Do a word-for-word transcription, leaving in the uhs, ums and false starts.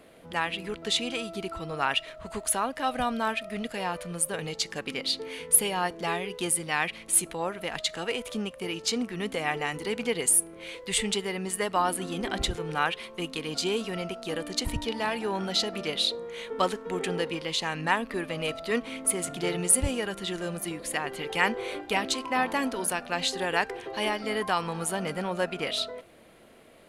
Yurt dışı ile ilgili konular, hukuksal kavramlar günlük hayatımızda öne çıkabilir. Seyahatler, geziler, spor ve açık hava etkinlikleri için günü değerlendirebiliriz. Düşüncelerimizde bazı yeni açılımlar ve geleceğe yönelik yaratıcı fikirler yoğunlaşabilir. Balık burcunda birleşen Merkür ve Neptün, sezgilerimizi ve yaratıcılığımızı yükseltirken, gerçeklerden de uzaklaştırarak hayallere dalmamıza neden olabilir.